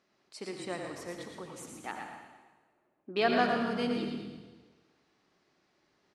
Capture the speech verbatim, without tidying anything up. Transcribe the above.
치를 취할 것을 촉구했습니다. 미얀마 군부는